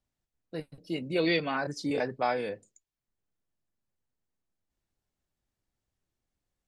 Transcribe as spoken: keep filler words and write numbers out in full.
最近六月吗？还是七月还是八月？